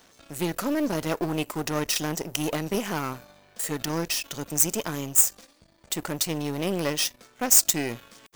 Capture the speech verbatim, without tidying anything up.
Willkommen bei der Unico Deutschland GmbH. Für Deutsch drücken Sie die eins. To continue in English, press two.